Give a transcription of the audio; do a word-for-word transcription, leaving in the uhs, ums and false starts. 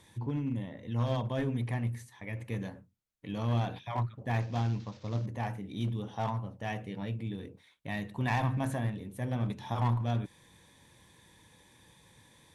يكون اللي هو بايو ميكانيكس حاجات كده، اللي هو الحركة بتاعت بقى المفصلات بتاعت الإيد والحركة بتاعت الرجل. يعني تكون عارف مثلا الإنسان لما بيتحرك بقى